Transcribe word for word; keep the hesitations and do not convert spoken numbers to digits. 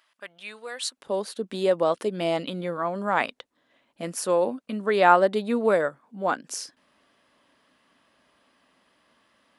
But you were supposed to be a wealthy man in your own right, and so, in reality, you were, once.